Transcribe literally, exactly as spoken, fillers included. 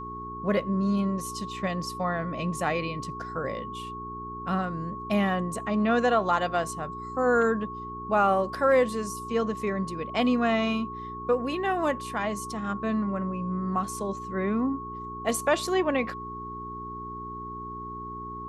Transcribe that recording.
what it means to transform anxiety into courage. Um, and I know that a lot of us have heard, well, courage is feel the fear and do it anyway. But we know what tries to happen when we muscle through, especially when it